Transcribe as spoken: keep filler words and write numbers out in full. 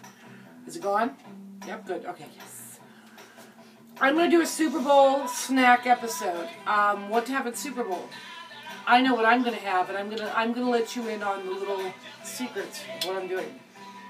Is it gone? Yep, good. Okay, yes. I'm going to do a Super Bowl snack episode. Um, what to have at Super Bowl. I know what I'm going to have, and I'm going to I'm going to let you in on the little secrets of what I'm doing.